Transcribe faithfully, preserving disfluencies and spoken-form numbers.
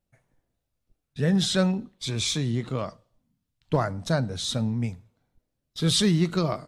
人生只是一个短暂的生命，只是一个